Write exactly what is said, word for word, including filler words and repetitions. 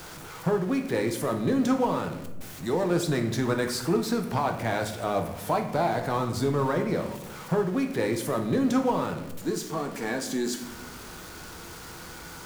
Heard weekdays from noon to one. You're listening to an exclusive podcast of Fight Back on Zoomer Radio. Heard weekdays from noon to one. This podcast is